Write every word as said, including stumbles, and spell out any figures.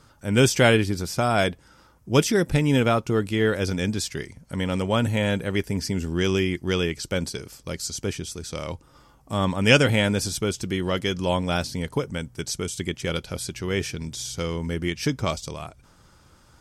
And those strategies aside, what's your opinion of outdoor gear as an industry? I mean, on the one hand, everything seems really, really expensive, like suspiciously so. Um, on the other hand, this is supposed to be rugged, long-lasting equipment that's supposed to get you out of tough situations, so maybe it should cost a lot.